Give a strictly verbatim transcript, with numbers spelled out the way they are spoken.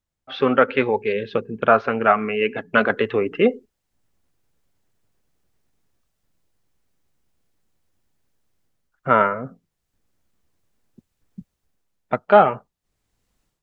सुन रखे होंगे, स्वतंत्रता संग्राम में ये घटना घटित हुई थी। हाँ। पक्का।